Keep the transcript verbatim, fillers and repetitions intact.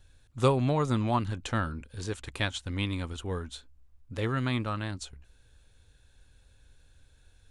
Though more than one had turned, as if to catch the meaning of his words, they remained unanswered.